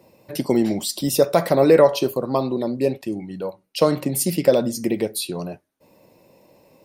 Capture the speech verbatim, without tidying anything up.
come i muschi si attaccano alle rocce formando un ambiente umido, ciò intensifica la disgregazione.